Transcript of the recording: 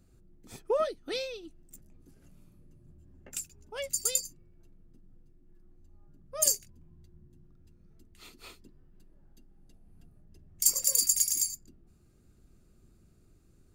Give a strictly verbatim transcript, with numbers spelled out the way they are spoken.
Uy, uy. Uy, uy. Uy.